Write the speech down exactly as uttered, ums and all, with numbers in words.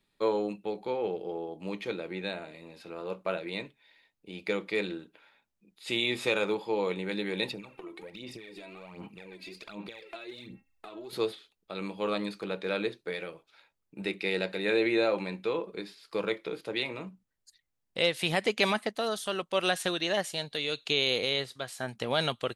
o un poco o o mucho la vida en El Salvador para bien, y creo que el sí se redujo el nivel de violencia, ¿no? Por lo que me dices, ya no ya no existe, aunque hay abusos, a lo mejor daños colaterales, pero de que la calidad de vida aumentó, es correcto, está bien, ¿no? Eh, fíjate que más que todo, solo por la seguridad, siento yo que es bastante bueno,